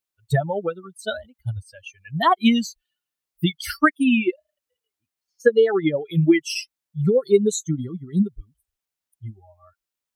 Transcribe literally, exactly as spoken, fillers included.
a demo, whether it's uh, any kind of session. And that is the tricky scenario in which you're in the studio, you're in the booth, you are